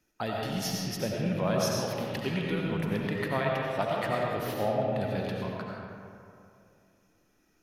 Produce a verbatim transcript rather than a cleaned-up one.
All dies ist ein Hinweis auf die dringende Notwendigkeit radikaler Reformen der Weltbank.